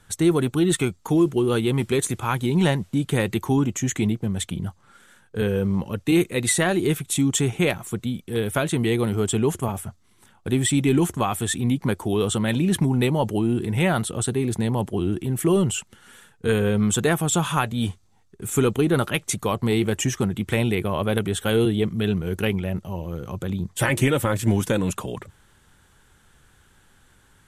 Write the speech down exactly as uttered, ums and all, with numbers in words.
Så det er, hvor de britiske kodebrydere hjemme i Bletchley Park i England, de kan dekode de tyske Enigma-maskiner. Øhm, og det er de særlig effektive til her, fordi øh, faldskærmsjægerne hører til Luftwaffe. Og det vil sige, at det er Luftwaffes Enigma-koder, som er en lille smule nemmere at bryde end hærens, og særdeles nemmere at bryde end flådens. Øhm, så derfor så har de, følger britterne rigtig godt med i, hvad tyskerne de planlægger, og hvad der bliver skrevet hjem mellem øh, Grækenland og, og Berlin. Så han kender faktisk modstanderens kort?